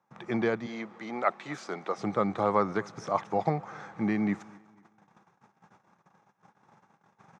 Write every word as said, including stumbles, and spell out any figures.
in der die Bienen aktiv sind. Das sind dann teilweise sechs bis acht Wochen, in denen die